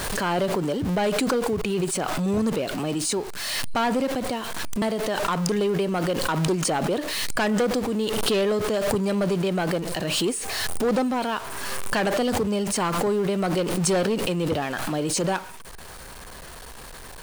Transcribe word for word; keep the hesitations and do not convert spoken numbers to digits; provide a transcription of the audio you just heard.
കാരക്കുന്നിൽ ബൈക്കുകൾ കൂട്ടിയിടിച്ച മൂന്ന് പേർ മരിച്ചു. പാതിരപ്പറ്റ നരത്ത് അബ്ദുള്ളയുടെ മകൻ അബ്ദുൽ ജാബിർ, കണ്ടോത്തുകുഞ്ഞി കേളോത്ത് കുഞ്ഞമ്മദിന്റെ മകൻ റഹീസ്, പൂതമ്പാറ കടത്തലക്കുന്നിൽ ചാക്കോയുടെ മകൻ ജെറിൻ എന്നിവരാണ് മരിച്ചത്.